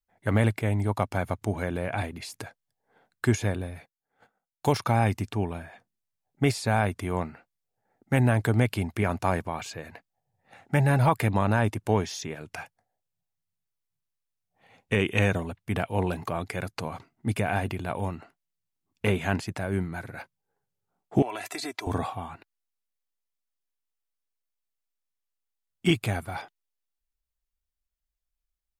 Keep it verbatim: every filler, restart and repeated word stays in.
ja melkein joka päivä puhelee äidistä. Kyselee, koska äiti tulee? Missä äiti on? Mennäänkö mekin pian taivaaseen? Mennään hakemaan äiti pois sieltä. Ei Eerolle pidä ollenkaan kertoa, mikä äidillä on. Ei hän sitä ymmärrä. Huolehtisi turhaan. Ikävä.